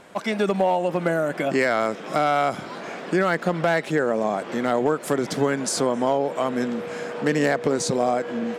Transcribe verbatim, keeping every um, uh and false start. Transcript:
Walk into the Mall of America. Yeah. Uh, you know, I come back here a lot. You know, I work for the Twins, so I'm all, I'm in Minneapolis a lot. And